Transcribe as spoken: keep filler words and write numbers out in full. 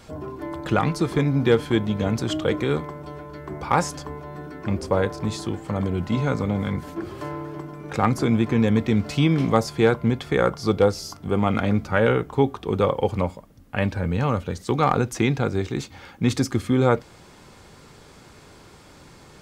Klang zu finden, der für die ganze Strecke passt. Und zwar jetzt nicht so von der Melodie her, sondern einen Klang zu entwickeln, der mit dem Team, was fährt, mitfährt, sodass, wenn man einen Teil guckt oder auch noch einen Teil mehr oder vielleicht sogar alle zehn tatsächlich, nicht das Gefühl hat,